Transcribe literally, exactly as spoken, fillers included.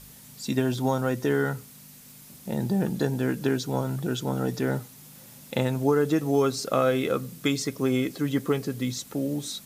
See, there's one right there, and there, then there, there's one, there's one right there. And what I did was I uh, basically three D printed these spools